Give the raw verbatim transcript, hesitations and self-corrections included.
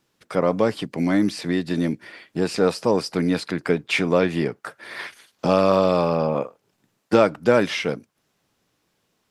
В Карабахе, по моим сведениям, если осталось, то несколько человек. А, так, дальше.